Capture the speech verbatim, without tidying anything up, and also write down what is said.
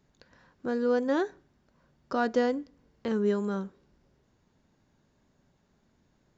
Manuela Gordon and Wilmer